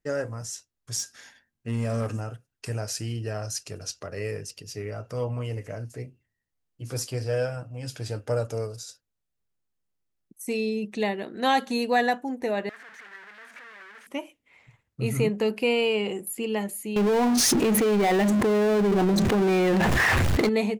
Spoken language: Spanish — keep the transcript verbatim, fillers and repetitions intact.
Y además, pues, eh, adornar que las sillas, que las paredes, que se vea todo muy elegante y pues que sea muy especial para todos. Sí, claro. No, aquí igual apunté varias opciones de las que me diste y Ujú. siento que si las sigo y si ya las puedo, digamos, poner en ejecución